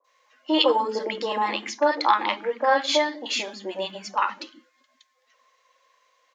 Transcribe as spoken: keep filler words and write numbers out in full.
He also became an expert on agricultural issues within his party.